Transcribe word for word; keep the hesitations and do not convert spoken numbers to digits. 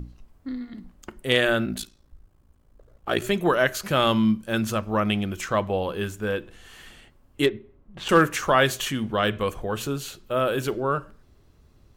Mm. And I think where X COM ends up running into trouble is that it sort of tries to ride both horses, uh, as it were.